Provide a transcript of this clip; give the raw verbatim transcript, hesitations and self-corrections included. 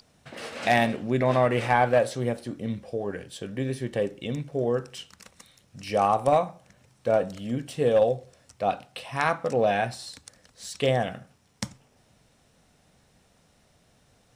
and we don't already have that, so we have to import it. So to do this, we type import java.util.capital S scanner.